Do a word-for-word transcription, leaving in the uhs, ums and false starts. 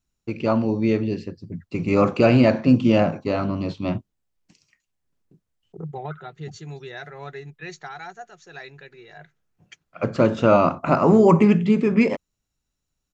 ये क्या मूवी है विजय सेतुपति की, और क्या ही एक्टिंग किया किया है उन्होंने इसमें। बहुत काफी अच्छी मूवी यार, और इंटरेस्ट आ रहा था तब से लाइन कट गई यार। अच्छा अच्छा, हाँ, वो ओटीटी पे भी